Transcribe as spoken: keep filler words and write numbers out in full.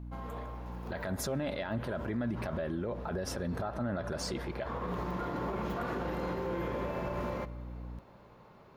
La canzone è anche la prima di Cabello ad essere entrata nella classifica.